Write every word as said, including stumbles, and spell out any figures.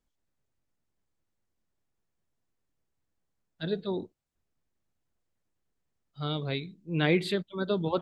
अरे तो हाँ भाई, नाइट शिफ्ट में तो बहुत